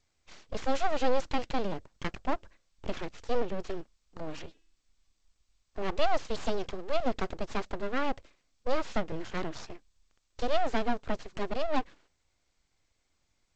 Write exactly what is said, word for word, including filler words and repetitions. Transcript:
и служил уже несколько лет как поп приходским людям Божий. Плоды у священников были, как это часто бывает, не особенно хорошие. Кирилл завел против Гаврилы